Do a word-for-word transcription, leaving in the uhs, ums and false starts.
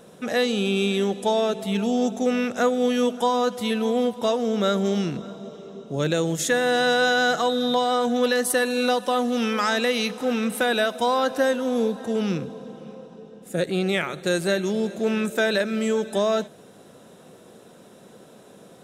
أن يقاتلوكم أو يقاتلوا قومهم ولو شاء الله لسلطهم عليكم فلقاتلوكم فإن اعتزلوكم فلم يقاتلوكم